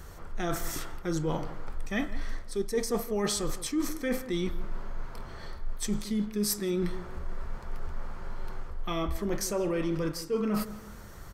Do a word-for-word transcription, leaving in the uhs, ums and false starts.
F as well. Okay, so it takes a force of two hundred fifty to keep this thing uh, from accelerating, but it's still gonna